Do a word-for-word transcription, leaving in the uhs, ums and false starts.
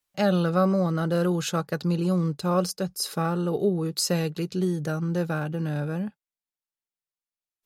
Elva månader orsakat miljontals dödsfall och outsägligt lidande världen över.